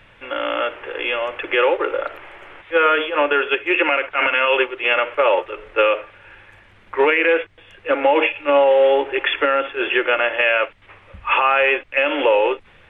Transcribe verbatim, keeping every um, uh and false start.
uh, to, you know, to get over that. Uh, you know, there's a huge amount of commonality with the N F L. The, the greatest emotional experiences you're going to have, highs and lows,